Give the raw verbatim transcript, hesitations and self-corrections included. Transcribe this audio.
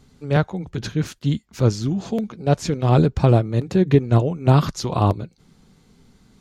Anmerkung betrifft die Versuchung, nationale Parlamente genau nachzuahmen.